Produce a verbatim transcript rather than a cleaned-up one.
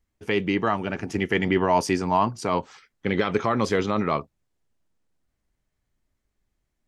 fade Bieber. I'm going to continue fading Bieber all season long. So I'm going to grab the Cardinals here as an underdog.